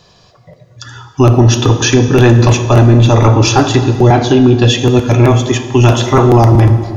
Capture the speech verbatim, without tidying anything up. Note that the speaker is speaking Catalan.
La construcció presenta els paraments arrebossats i decorats a imitació de carreus disposats regularment.